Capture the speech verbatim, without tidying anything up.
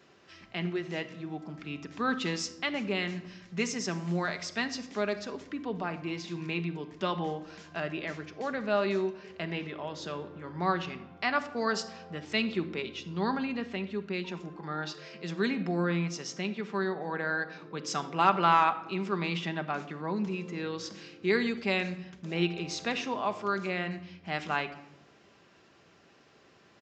And with that you will complete the purchase. And again, this is a more expensive product, so if people buy this, you maybe will double uh, the average order value and maybe also your margin. And of course, the thank you page. Normally the thank you page of WooCommerce is really boring. It says thank you for your order with some blah blah information about your own details. Here you can make a special offer again, have like